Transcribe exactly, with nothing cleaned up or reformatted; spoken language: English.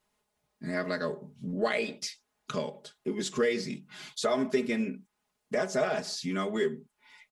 and have like a white cult. It was crazy. So I'm thinking, that's us, you know, we're,